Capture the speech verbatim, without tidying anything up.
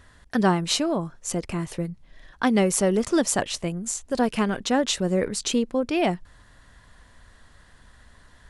"And I am sure," said Catherine, "I know so little of such things that I cannot judge whether it was cheap or dear."